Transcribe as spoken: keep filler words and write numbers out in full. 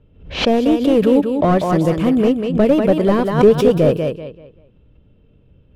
शैली के रूप और संगठन में बड़े बदलाव देखे गए।